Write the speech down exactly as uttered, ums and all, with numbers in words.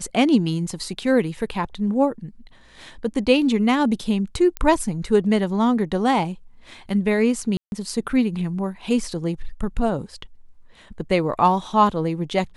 as any means of security for Captain Wharton, but the danger now became too pressing to admit of longer delay, and various means of secreting him were hastily proposed. But they were all haughtily rejected